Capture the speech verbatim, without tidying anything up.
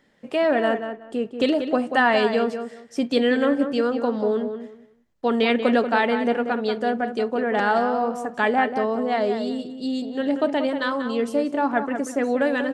Que de verdad, ¿qué, qué les cuesta a ellos si tienen un objetivo en común? Poner, colocar el derrocamiento del Partido Colorado, sacarles a todos de ahí y no les costaría nada unirse y trabajar porque seguro iban a